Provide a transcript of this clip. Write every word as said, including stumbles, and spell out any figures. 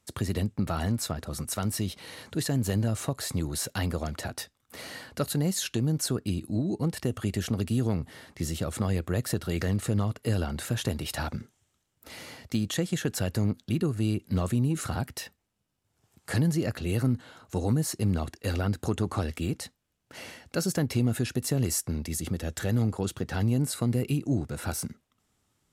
Präsidentenwahlen zweitausendzwanzig durch seinen Sender Fox News eingeräumt hat. Doch zunächst Stimmen zur E U und der britischen Regierung, die sich auf neue Brexit-Regeln für Nordirland verständigt haben. Die tschechische Zeitung Lidové Noviny fragt: Können Sie erklären, worum es im Nordirland-Protokoll geht? Das ist ein Thema für Spezialisten, die sich mit der Trennung Großbritanniens von der E U befassen.